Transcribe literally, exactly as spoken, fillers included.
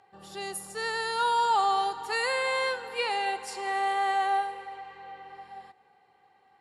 Wszyscy o tym wiecie.